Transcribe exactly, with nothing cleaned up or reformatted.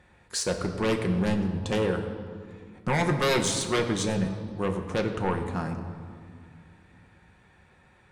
that could break and rend and tear. And all the birds represented were of a predatory kind.